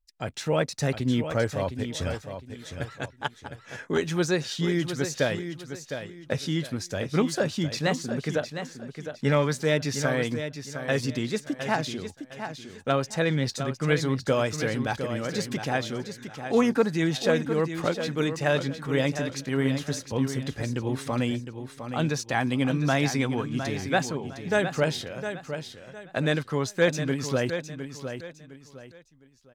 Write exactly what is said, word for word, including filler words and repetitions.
I tried to take I a new profile a picture, new profile picture. which was a huge was mistake, a huge mistake, a huge mistake, but also a huge lesson because, that, lesson because that, you know, I was there just saying, as you do, just be casual. Just be casual. And I was telling this to the grizzled guy staring back at me, right? Just be casual. All you've got to do is show that you're approachable, intelligent, creative, experienced, responsive, dependable, funny, understanding, and amazing at what you do. That's all. No pressure. No pressure. And then, of course, thirty minutes later.